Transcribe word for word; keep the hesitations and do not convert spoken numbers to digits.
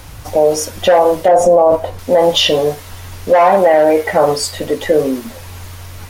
Gospels, John does not mention why Mary comes to the tomb.